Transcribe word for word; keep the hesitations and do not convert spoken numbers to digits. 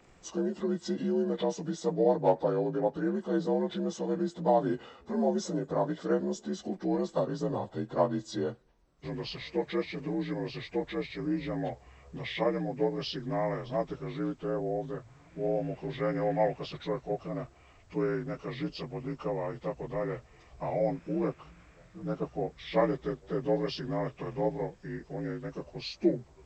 Svojoj Mitrovici i u ime časopisa Borba, pa je ovo bila prilika i za ono čime se ovaj list bavi, promovisanje pravih vrednosti iz kulture, starih zanata i tradicije. Da se što češće družimo, da se što češće viđamo, da šaljemo dobre signale. Znate, kad živite evo ovde u ovom okruženju, ovo malo kad se čovjek okrene, tu je i neka žica bodljikava i tako dalje, a on uvek nekako šalje te dobre signale, to je dobro i on je nekako stub